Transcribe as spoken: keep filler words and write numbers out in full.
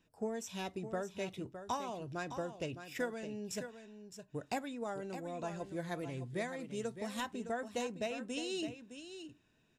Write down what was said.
Of course, happy course, birthday happy to birthday all to of my all birthday children. Wherever you are in the world, I hope you're having a very beautiful, happy birthday, baby.